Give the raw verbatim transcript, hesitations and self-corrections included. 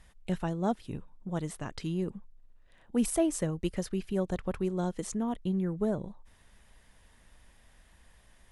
If I love you, what is that to you? We say so because we feel that what we love is not in your will.